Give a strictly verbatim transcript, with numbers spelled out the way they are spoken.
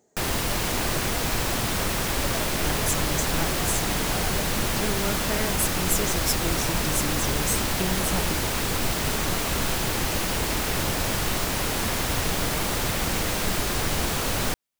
Through warfare and species-exclusive diseases, humans have become